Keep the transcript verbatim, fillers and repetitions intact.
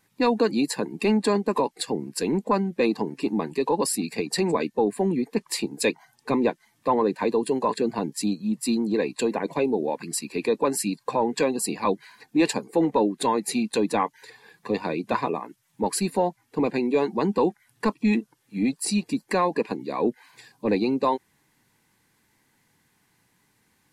丘吉爾曾經將德國重整軍備同結盟嘅嗰個時期稱為暴風雨的前夕。今日當我哋睇到中國進行自二戰以嚟最大規模和平時期嘅軍事擴張嘅時候，呢一場風暴再次聚集，佢喺德黑蘭、莫斯科同埋平壤揾到急於與之結交嘅朋友。我哋應當